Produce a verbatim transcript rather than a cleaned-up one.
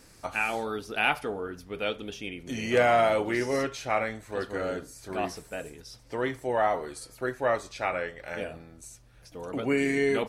hours afterwards without the machine even being Yeah, on. we were chatting for a good three, gossip Betties. three, four hours. Three, four hours of chatting, and yeah. Story, but we no